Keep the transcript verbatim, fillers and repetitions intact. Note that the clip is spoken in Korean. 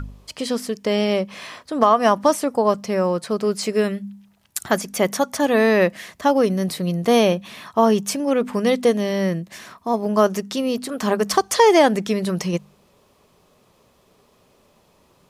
시키셨을 때 좀 마음이 아팠을 것 같아요. 저도 지금 아직 제 첫 차를 타고 있는 중인데 아, 이 친구를 보낼 때는 아, 뭔가 느낌이 좀 다르고 첫 차에 대한 느낌이 좀 되게